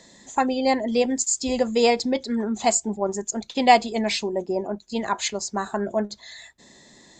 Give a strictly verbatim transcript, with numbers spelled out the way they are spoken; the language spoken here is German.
Familienlebensstil gewählt mit einem festen Wohnsitz und Kinder, die in eine Schule gehen und die einen Abschluss machen und